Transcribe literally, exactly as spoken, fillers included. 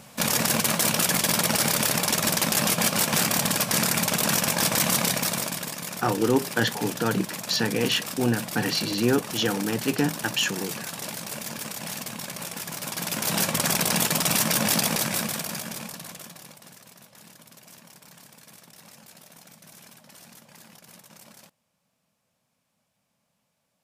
El grup escultòric segueix una precisió geomètrica absoluta.